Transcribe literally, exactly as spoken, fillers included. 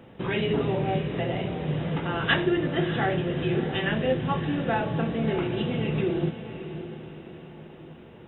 Ready to go home today. Uh, I'm doing the discharge with you, and I'm going to talk to you about something that we need you to do